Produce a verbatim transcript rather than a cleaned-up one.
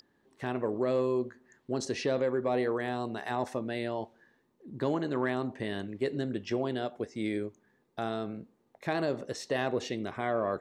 kind of a rogue, wants to shove everybody around, the alpha male, going in the round pen, getting them to join up with you, um, kind of establishing the hierarchy.